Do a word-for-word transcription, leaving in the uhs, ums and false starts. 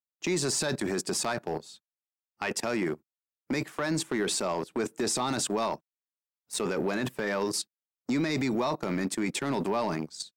Jesus said to his disciples, "I tell you, make friends for yourselves with dishonest wealth, so that when it fails, you may be welcomed into eternal dwellings.